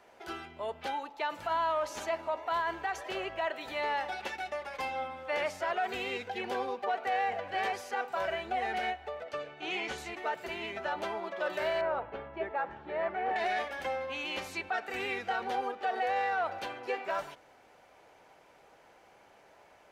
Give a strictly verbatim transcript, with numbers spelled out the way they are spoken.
Όπου κι αν πάω σ' έχω πάντα στην καρδιά. Θεσσαλονίκη μου ποτέ δεν σ' απαρνιέμαι. Είσαι η πατρίδα μου, το λέω και καφιέμαι. Είσαι η πατρίδα μου, το λέω και καφιέμαι.